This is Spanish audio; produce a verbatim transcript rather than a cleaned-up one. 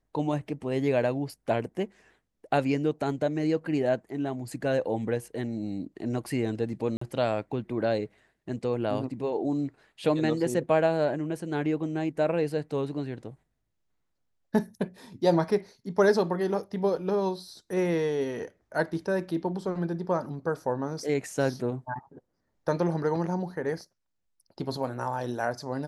cómo es que puede llegar a gustarte habiendo tanta mediocridad en la música de hombres en, en Occidente, tipo en nuestra cultura y en todos lados. Ujú. Tipo, un Shawn Entiendo, Mendes se sí. para en un escenario con una guitarra y eso es todo su concierto. Y además que, y por eso, porque los, tipo, los eh, artistas de K-pop usualmente tipo dan un performance, Exacto. tanto los hombres como las mujeres, tipo se ponen a bailar, se ponen